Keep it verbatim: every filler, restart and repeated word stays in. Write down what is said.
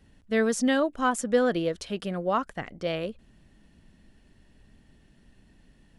There was no possibility of taking a walk that day.